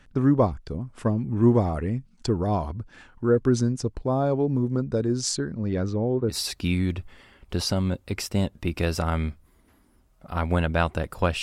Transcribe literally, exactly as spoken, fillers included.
The rubato, from rubare, to rob, represents a pliable movement that is certainly as old as... It's skewed to some extent because I'm, I went about that question